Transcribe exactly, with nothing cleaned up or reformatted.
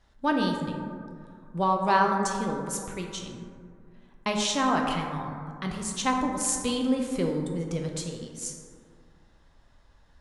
One evening, while Rowland Hill was preaching, a shower came on, and his chapel was speedily filled with devotees.